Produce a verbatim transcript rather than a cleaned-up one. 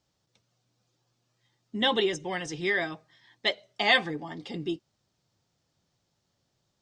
Nobody is born as a hero, but everyone can be